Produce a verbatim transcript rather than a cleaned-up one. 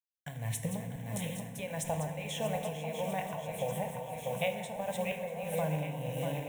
ανάστημα και να σταματήσω να κυνηγούμε από φόβο. Ένιωσα πάρα πολύ περήφανη